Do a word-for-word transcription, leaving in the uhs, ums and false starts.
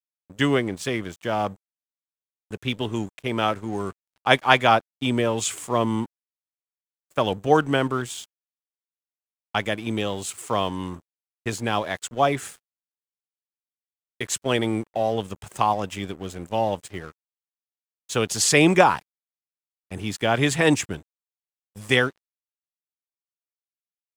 doing and save his job. The people who came out who were, I, I got emails from fellow board members. I got emails from his now ex-wife explaining all of the pathology that was involved here. So it's the same guy, and he's got his henchmen. There,